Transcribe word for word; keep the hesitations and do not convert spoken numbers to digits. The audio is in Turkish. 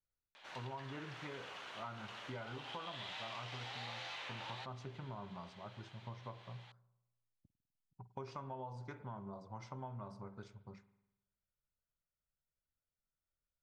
O zaman diyelim ki yani bir yerde bir problem var. Ben arkadaşımla konuşmaktan çekinmemem lazım. Arkadaşımla konuşmaktan hoşlanmamazlık etmemem lazım. Hoşlanmam lazım arkadaşımla konuşmak.